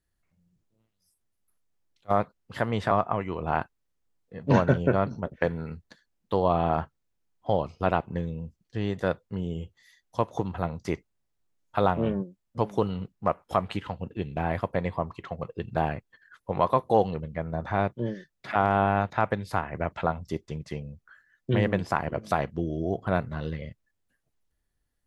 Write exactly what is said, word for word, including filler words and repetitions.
ก็แค่มีเช้าเอาอยู่ละตัวนี้ก็เหมือนเป็นตัวโหดระดับหนึ่งที่จะมีควบคุมพลังจิตพลังอืมควบคุมแบบความคิดของคนอื่นได้เข้าไปในความคิดของคนอื่นได้ผมว่าก็โกงอยู่เหมือนกันนะถ้าอืมถ้าถ้าเป็นสายแบบพลังจิตจริงๆไม่ได้อืมเป็นสายแบบสายบู๊ขนาดนั้นเลย